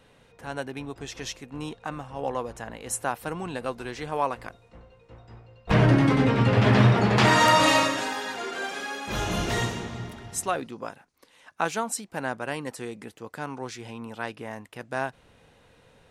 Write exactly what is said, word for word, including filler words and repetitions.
تانە دەبین بۆ پێشکەشکردنی ئەم هەواڵە بەتانە. ئێستا فەرموون لەگەڵ درێژەی هەواڵەکان. سڵاوی دووبارە. ئاژانسی پەنابەرای نەتەوەیەکگرتووەکان ڕۆژی هەینی ڕایگەیاند کە بە